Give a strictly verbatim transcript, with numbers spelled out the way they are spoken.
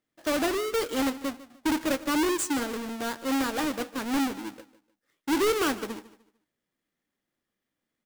தொடர்ந்து எனக்கு கொடுக்குற கமெண்ட்ஸ்னாலையும் தான் என்னால இதை பண்ண முடியுது. இதே மாதிரி